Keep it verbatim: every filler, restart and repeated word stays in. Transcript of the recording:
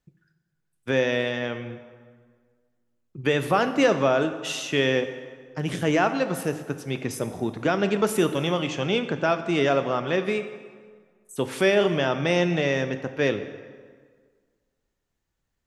ו... והבנתי אבל שאני חייב לבסס את עצמי כסמכות. גם נגיד בסרטונים הראשונים כתבתי אייל אברהם לוי, סופר, מאמן, מטפל.